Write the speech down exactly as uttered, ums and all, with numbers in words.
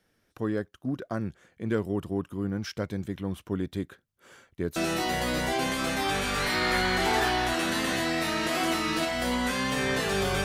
Projekt gut an in der rot-rot-grünen Stadtentwicklungspolitik. Der